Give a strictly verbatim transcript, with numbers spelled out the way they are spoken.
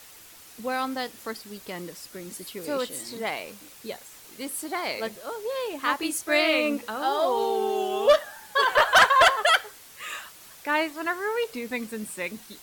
We're on that first weekend of spring situation. So it's today. Yes. It's today. Let's, oh, yay. Happy, Happy spring. spring. Oh. oh. Guys, whenever we do things in sync,